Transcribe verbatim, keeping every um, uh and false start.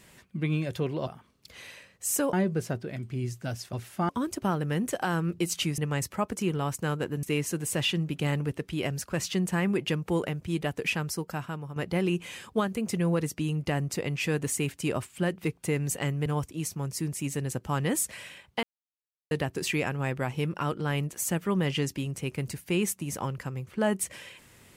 bringing a total of So, five Bersatu M Ps thus far. On to Parliament. Um, it's Tuesday. Minimize property loss now that the day. So the session began with the P M's question time with Jempol M P Datuk Shamsul Kaha Muhammad Delhi wanting to know what is being done to ensure the safety of flood victims, and northeast monsoon season is upon us. And Datuk Sri Anwar Ibrahim outlined several measures being taken to face these oncoming floods.